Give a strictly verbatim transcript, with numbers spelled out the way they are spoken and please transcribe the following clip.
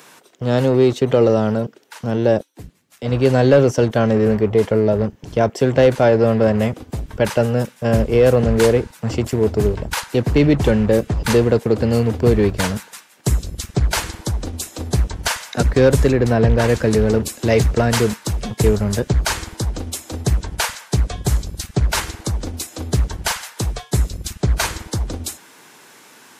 ഞാൻ ഉപയോഗിച്ചിട്ടുള്ളതാണ്. നല്ല എനിക്ക് നല്ല റിസൾട്ടാണ് ഇതിൽ നിന്ന് കിട്ടിയിട്ടുള്ളത്. ക്യാപ്സ്യൂൾ ടൈപ്പ് ആയതുകൊണ്ട് തന്നെ പെട്ടെന്ന് എയർ ഒന്നും കയറി നശിച്ചു പോകത്തുമില്ല. എപ്പി ബിറ്റ് ഉണ്ട്. ഇത് ഇവിടെ കൊടുക്കുന്നത് മുപ്പത് രൂപയ്ക്കാണ്. അക്വേറിയത്തിലിടുന്ന അലങ്കാര കല്ലുകളും ലൈഫ് പ്ലാന്റും ഒക്കെ ഇവിടെ ഉണ്ട്.